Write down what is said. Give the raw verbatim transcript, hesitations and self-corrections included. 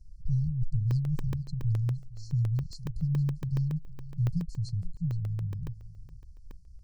Then, with the level far to go, she awaits the coming of the day and keeps herself cozy.